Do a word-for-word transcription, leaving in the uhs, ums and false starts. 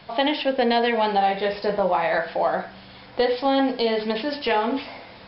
I'll finish with another one that I just did the wire for. This one is Missus Jones.